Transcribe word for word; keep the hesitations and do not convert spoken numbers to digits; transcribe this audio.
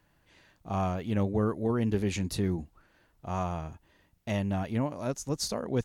Uh, you know, we're we're in Division Two, uh, and uh, you know, let's let's start with